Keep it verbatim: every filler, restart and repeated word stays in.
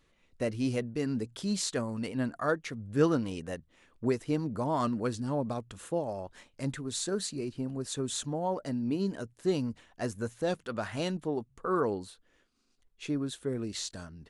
that he had been the keystone in an arch of villainy that, with him gone, was now about to fall, and to associate him with so small and mean a thing as the theft of a handful of pearls. She was fairly stunned.